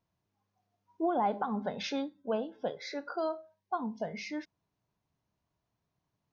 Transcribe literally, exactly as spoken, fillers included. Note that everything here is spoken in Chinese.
乌来棒粉虱为粉虱科棒粉虱